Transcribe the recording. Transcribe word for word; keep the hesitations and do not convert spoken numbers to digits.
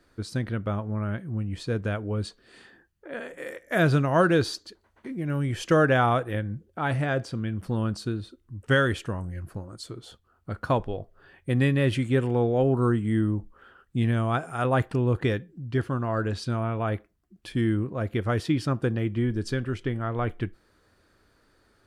was thinking about when I when you said that was, uh, as an artist, you know, you start out, and I had some influences, very strong influences, a couple. And then as you get a little older, you, you know, I, I like to look at different artists, and I like to, like, if I see something they do that's interesting, I like to